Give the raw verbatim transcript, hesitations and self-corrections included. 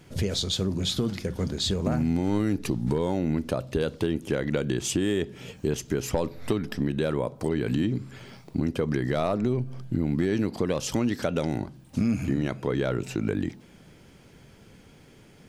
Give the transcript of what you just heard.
festa, o senhor gostou do que aconteceu lá? Muito bom, muito, até tenho que agradecer esse pessoal todo que me deram o apoio ali. Muito obrigado e um beijo no coração de cada um uhum. que me apoiaram tudo ali.